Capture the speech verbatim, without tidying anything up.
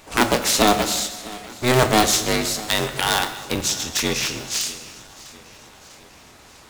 public service, universities and art institutions.